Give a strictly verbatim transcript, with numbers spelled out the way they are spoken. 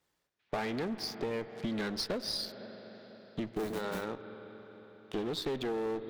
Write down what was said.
Finance, de finanzas. Y pues nada, yo no sé, yo